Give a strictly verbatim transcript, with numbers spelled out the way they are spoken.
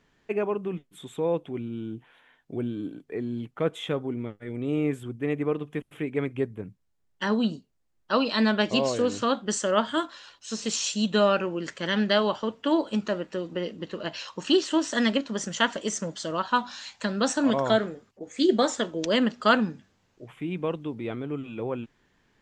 حاجة برضو الصوصات وال والكاتشب والمايونيز والدنيا دي برضو بتفرق جامد جدا. قوي قوي. انا بجيب اه يعني. صوصات بصراحه، صوص الشيدر والكلام ده واحطه. انت بت- ب- بتبقى، وفي صوص انا جبته بس مش عارفه اسمه بصراحه، كان بصل اه، متكرمل وفي بصل جواه متكرمل. وفي برضو بيعملوا اللي هو